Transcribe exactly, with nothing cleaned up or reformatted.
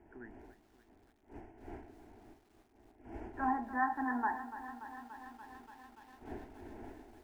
three. Go ahead, Jeff, and then Mike.